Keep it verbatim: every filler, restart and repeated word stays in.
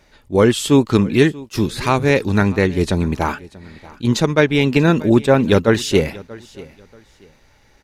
월수금일 주 사 회 운항될 예정입니다. 인천발 비행기는 오전 여덟 시에